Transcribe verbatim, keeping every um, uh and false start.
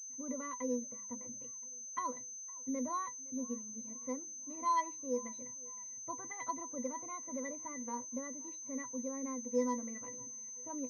budova a její testamenty. Ale nebyla jediným výhercem, vyhrála ještě jedna žena. Poprvé od roku devatenáct set devadesát dva byla totiž cena udělena dvěma nominovaným. Kromě